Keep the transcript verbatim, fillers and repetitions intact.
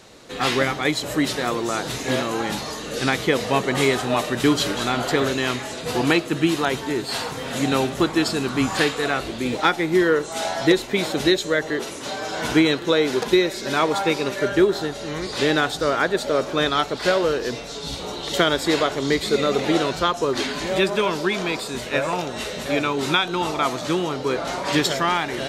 I rap, I used to freestyle a lot, you know, and, and I kept bumping heads with my producers. And I'm telling them, well, make the beat like this. You know, put this in the beat, take that out the beat. I could hear this piece of this record being played with this, and I was thinking of producing. Mm-hmm. Then I started, I just started playing a cappella and trying to see if I can mix another beat on top of it. Just doing remixes at home, you know, not knowing what I was doing, but just trying it.